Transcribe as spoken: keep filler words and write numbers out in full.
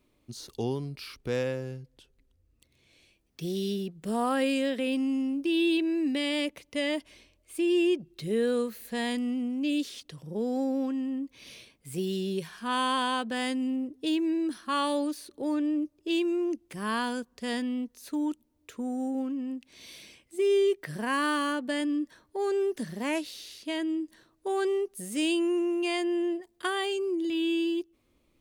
und spät. Die Bäuerin, die Mägde, sie dürfen nicht ruhen. Sie haben im Haus und im Garten zu tun. Sie graben und rechen und singen ein Lied.